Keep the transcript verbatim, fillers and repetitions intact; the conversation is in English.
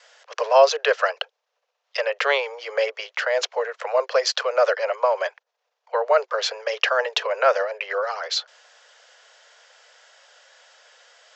but the laws are different. In a dream, you may be transported from one place to another in a moment, or one person may turn into another under your eyes.